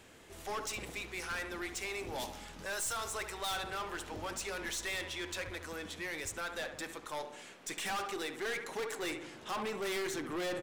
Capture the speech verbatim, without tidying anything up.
fourteen feet behind the retaining wall. Now, that sounds like a lot of numbers, but once you understand geotechnical engineering, it's not that difficult to calculate very quickly how many layers of grid